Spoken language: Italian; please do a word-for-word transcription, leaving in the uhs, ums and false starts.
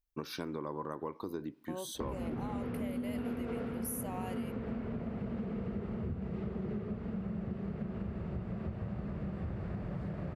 Conoscendola vorrà qualcosa di più okay. soft. Ah ok, lei lo deve indossare.